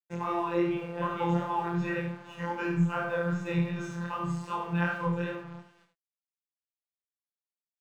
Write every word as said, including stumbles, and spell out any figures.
While waiting for more energetic humans I've ever seen, it just comes so natural to them.